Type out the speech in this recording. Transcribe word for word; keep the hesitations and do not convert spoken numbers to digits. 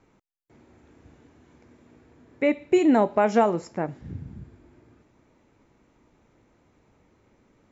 пеппино пожалуйста